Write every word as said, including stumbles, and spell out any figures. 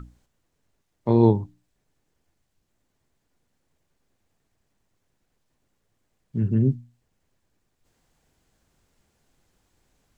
Oh. Mhm.